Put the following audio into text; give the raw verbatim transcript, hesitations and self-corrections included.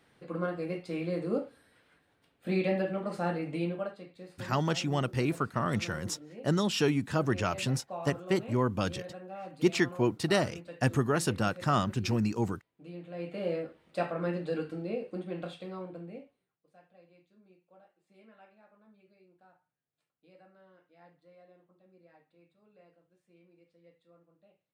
ఇప్పుడు మనకైతే చేయలేదు. ఫ్రీ టైం దొరికినప్పుడు ఒకసారి దీన్ని కూడా చెక్ చేసుకోండి. How much you want to pay for car insurance, and they'll show you coverage options that fit your budget. Get your quote today at progressive dot com to join the over. దీంట్లో అయితే చెప్పడం అయితే జరుగుతుంది. కొంచెం interesting గా ఉంటుంది. ఒకసారి try చేయొచ్చు. మీకు కూడా సేమ్ అలాగే కాకుండా మీకు ఇంకా ఏదన్నా యాడ్ చేయాలి అనుకుంటే మీరు యాడ్ చేయొచ్చు, లేకపోతే సేమ్ ఇదే చేయొచ్చు అనుకుంటే